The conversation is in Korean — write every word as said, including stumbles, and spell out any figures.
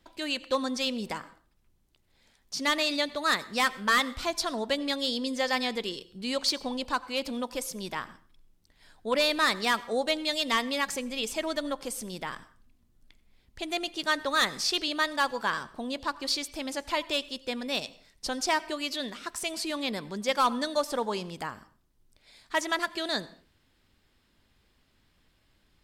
학교 입도 문제입니다. 지난해 일 년 동안 약 만 팔천오백 명의 이민자 자녀들이 뉴욕시 공립학교에 등록했습니다. 올해에만 약 오백 명의 난민 학생들이 새로 등록했습니다. 팬데믹 기간 동안 십이만 가구가 공립학교 시스템에서 탈퇴했기 때문에 전체 학교 기준 학생 수용에는 문제가 없는 것으로 보입니다. 하지만 학교는